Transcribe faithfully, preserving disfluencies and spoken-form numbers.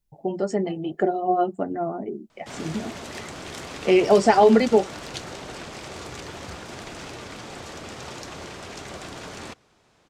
juntos en el micrófono y así, ¿no? Eh, o sea, hombre y mujer.